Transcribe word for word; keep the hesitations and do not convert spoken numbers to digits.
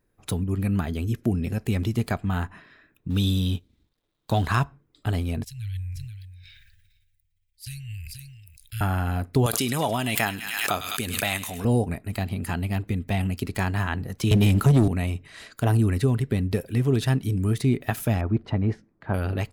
สมดุลกันใหม่อย่างญี่ปุ่นเนี่ยก็เตรียมที่จะกลับมามีกองทัพอะไรเงี้ยซึ่งซึ่งซึ่งตัวจีนเขาบอกว่าในการเปลี่ยนแปลงของโลกเนี่ยในการแข่งขันในการเปลี่ยนแปลงในกิจการทหารจีนเองก็อยู่ในกำลังอยู่ในช่วงที่เป็น The Revolution in Military Affairs with Chinese Characteristics